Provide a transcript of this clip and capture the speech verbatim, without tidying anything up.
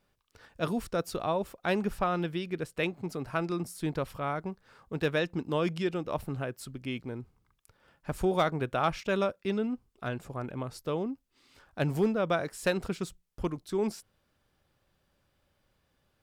Er ruft dazu auf, eingefahrene Wege des Denkens und Handelns zu hinterfragen und der Welt mit Neugierde und Offenheit zu begegnen. Hervorragende DarstellerInnen, allen voran Emma Stone, ein wunderbar exzentrisches Produktions-